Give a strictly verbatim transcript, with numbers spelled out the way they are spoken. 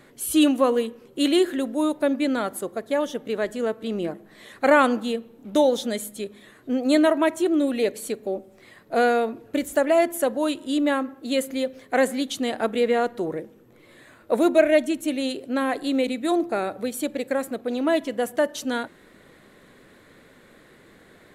символы или их любую комбинацию, как я уже приводила пример, ранги, должности, ненормативную лексику, представляет собой имя, если различные аббревиатуры. Выбор родителей на имя ребенка, вы все прекрасно понимаете, достаточно